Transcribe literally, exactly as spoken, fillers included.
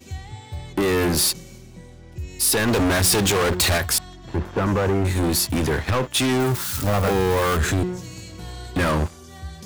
is send a message or a text to somebody who's either helped you or who, you know,